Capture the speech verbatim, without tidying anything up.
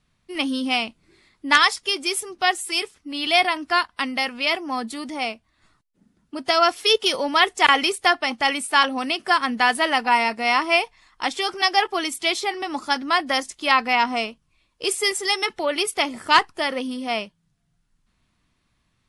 नहीं है। नाश के जिस्म पर सिर्फ नीले रंग का अंडरवियर मौजूद है। मुतवफ़्फ़ी की उम्र चालीस से पैंतालीस साल होने का अंदाजा लगाया गया है। अशोकनगर पुलिस स्टेशन में मुकदमा दर्ज किया गया है। इस सिलसिले में पुलिस तहकीकात कर रही है।